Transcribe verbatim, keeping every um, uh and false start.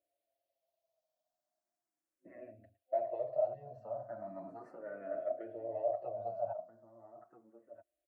مم. أنا اتفرجت عليه الصراحة، كان مسلسل حبيته، هو أكتر مسلسل حبيته، هو أكتر مسلسل